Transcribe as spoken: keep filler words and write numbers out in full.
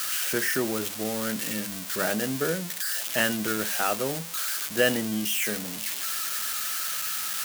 Fischer was born in Brandenburg an der Havel, then in East Germany.